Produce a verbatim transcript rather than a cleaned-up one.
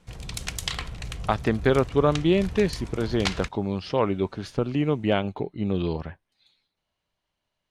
A temperatura ambiente si presenta come un solido cristallino bianco inodore.